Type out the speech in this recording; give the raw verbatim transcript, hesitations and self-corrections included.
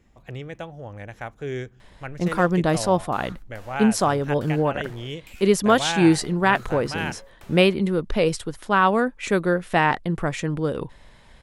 อันนี้ไม่ต้องห่วงเลยนะครับคือมันไม่ใช่ and carbon disulfide, insoluble in water. It is much used in rat poisons, made into a paste with flour, sugar, fat, and Prussian blue.